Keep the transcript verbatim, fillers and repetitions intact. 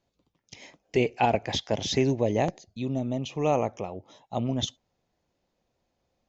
Té arc escarser dovellat i una mènsula a la clau, amb un escut.